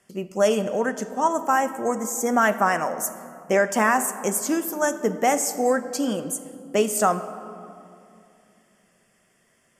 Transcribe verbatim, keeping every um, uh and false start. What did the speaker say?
to be played in order to qualify for the semifinals. Their task is to select the best four teams based on